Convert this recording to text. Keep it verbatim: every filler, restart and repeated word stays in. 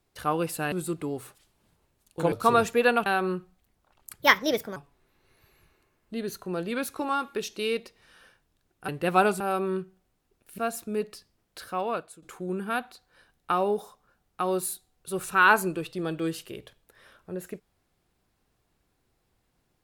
traurig sein, so doof. Komm, kommen wir später noch. Ähm, ja, Liebeskummer. Liebeskummer. Liebeskummer besteht, der war das, ähm, was mit Trauer zu tun hat, auch aus so Phasen, durch die man durchgeht. Und es gibt